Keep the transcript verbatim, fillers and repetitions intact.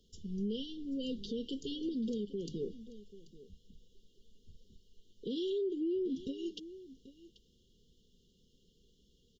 Now I click at the end block right here. And we're back.